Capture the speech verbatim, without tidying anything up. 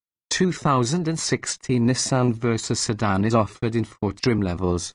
two thousand sixteen Nissan Versa sedan is offered in four trim levels.